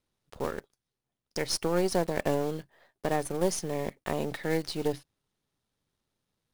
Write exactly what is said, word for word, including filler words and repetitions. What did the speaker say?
port. Their stories are their own, but as a listener, I encourage you to